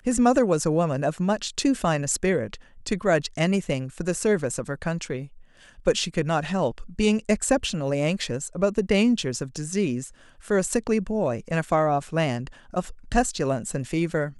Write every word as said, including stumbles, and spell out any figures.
His mother was a woman of much too fine a spirit to grudge anything for the service of her country, but she could not help being exceptionally anxious about the dangers of disease for a sickly boy in a far-off land of pestilence and fever.